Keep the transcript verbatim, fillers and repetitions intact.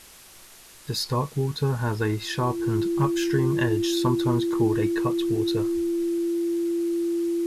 The Starkwater has a sharpened upstream edge sometimes called a cutwater.